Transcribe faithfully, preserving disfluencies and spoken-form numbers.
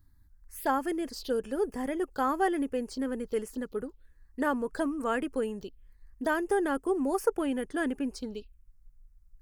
Souvenir స్టోర్లో ధరలు కావాలని పెంచినవని తెలిసినప్పుడు నా ముఖం వాడిపోయింది, దాంతో నాకు మోసపోయినట్లు అనిపించింది.